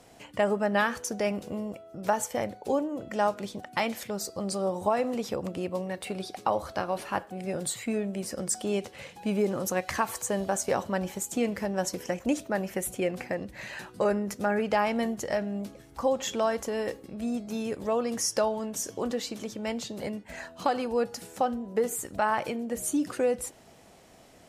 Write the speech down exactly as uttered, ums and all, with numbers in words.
darüber nachzudenken, was für einen unglaublichen Einfluss unsere räumliche Umgebung natürlich auch darauf hat, wie wir uns fühlen, wie es uns geht, wie wir in unserer Kraft sind, was wir auch manifestieren können, was wir vielleicht nicht manifestieren können. Und Marie Diamond ähm, coacht Leute wie die Rolling Stones, unterschiedliche Menschen in Hollywood von bis, war in The Secret.